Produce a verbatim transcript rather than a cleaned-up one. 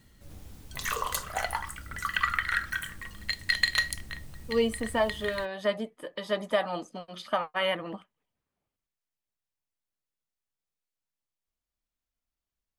Oui, c'est ça, je, j'habite, j'habite à Londres, donc je travaille à Londres.